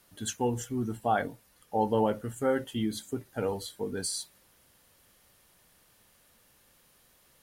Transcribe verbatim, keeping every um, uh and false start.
to scroll through the file, although I prefer to use foot pedals for this.